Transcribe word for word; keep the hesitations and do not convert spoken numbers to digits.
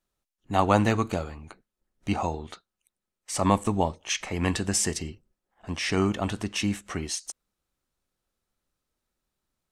Now when they were going, behold, some of the watch came into the city, and showed unto the chief priests